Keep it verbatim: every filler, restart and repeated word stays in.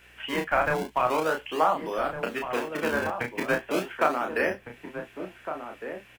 fiecare o parolă slabă, despre respective sunt canale,